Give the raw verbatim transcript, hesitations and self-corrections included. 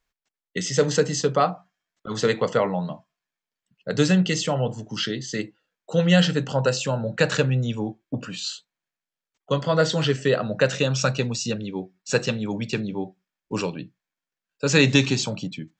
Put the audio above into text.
Et si ça ne vous satisfait pas, vous savez quoi faire le lendemain. La deuxième question avant de vous coucher, c'est combien j'ai fait de présentations à mon quatrième niveau ou plus? Combien de présentations j'ai fait à mon quatrième, cinquième ou sixième niveau, septième niveau, huitième niveau aujourd'hui? Ça, c'est les deux questions qui tuent.